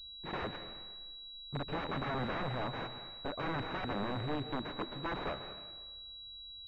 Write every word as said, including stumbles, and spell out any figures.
The cat is on his own house, but only freedom when he thinks fit to do so.